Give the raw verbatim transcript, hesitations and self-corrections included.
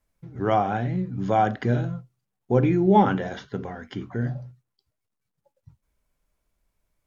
"Rye, vodka, what do you want?" asked the barkeeper.